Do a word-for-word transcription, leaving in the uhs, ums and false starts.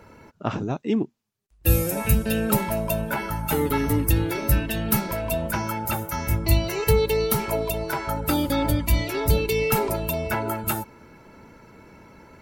אחלה אימו.